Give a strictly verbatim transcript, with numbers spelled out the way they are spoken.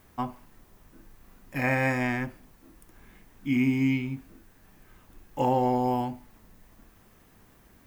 E, I, O,